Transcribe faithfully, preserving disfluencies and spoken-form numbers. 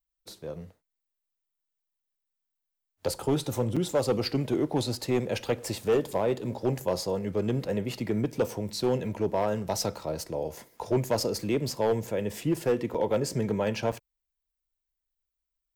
werden. Das größte von Süßwasser bestimmte Ökosystem erstreckt sich weltweit im Grundwasser und übernimmt eine wichtige Mittlerfunktion im globalen Wasserkreislauf. Grundwasser ist Lebensraum für eine vielfältige Organismengemeinschaft,